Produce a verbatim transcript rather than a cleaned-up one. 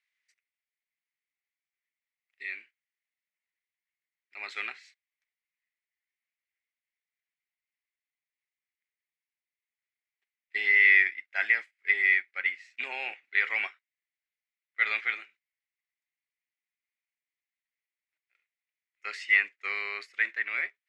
Bien. Amazonas. Eh, Italia, eh, París. No, eh, Roma. Perdón, perdón. doscientos treinta y nueve.